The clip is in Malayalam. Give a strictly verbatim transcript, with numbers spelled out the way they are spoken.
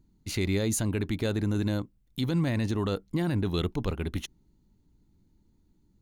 ശരിയായി സംഘടിപ്പിക്കാതിരുന്നതിന് ഇവന്റ് മാനേജരോട് ഞാൻ എന്റെ വെറുപ്പ് പ്രകടിപ്പിച്ചു.